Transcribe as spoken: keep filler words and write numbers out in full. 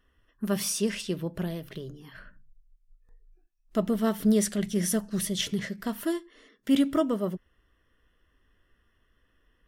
во всех его проявлениях. Побывав в нескольких закусочных и кафе, перепробовав